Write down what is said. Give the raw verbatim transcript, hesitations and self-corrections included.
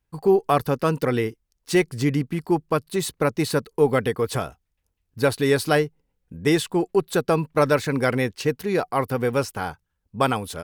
को अर्थतन्त्रले चेक जिडिपीको पच्चिस प्रतिसत ओगटेको छ, जसले यसलाई देशको उच्चतम प्रदर्शन गर्ने क्षेत्रीय अर्थव्यवस्था बनाउँछ।